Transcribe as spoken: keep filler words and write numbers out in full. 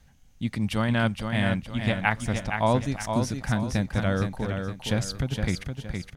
You can join up, join and up, you get access to all the exclusive content that I record just for the patrons.